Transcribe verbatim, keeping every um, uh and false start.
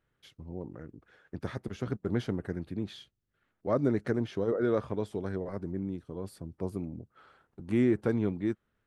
مش- ما هو ما... انت حتى مش واخد برميشن، ما كلمتنيش. وقعدنا نتكلم شويه وقال لي لا خلاص والله، هو وعد مني خلاص هنتظم. جه تاني يوم جيت،